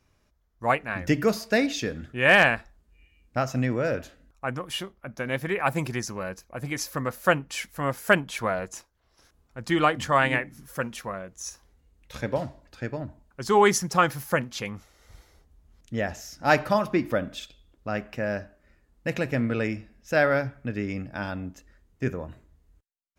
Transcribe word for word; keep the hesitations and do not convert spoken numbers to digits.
Right now. Degustation? Yeah. That's a new word. I'm not sure. I don't know if it is. I think it is a word. I think it's from a French from a French word. I do like trying out French words. Très bon. Très bon. There's always some time for Frenching. Yes. I can't speak French. Like uh, Nicola, Kimberly, Sarah, Nadine, and the other one.